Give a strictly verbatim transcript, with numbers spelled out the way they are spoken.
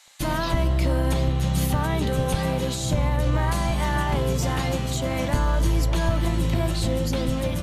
If I could find a way to share my eyes, I'd trade all these broken pictures in return.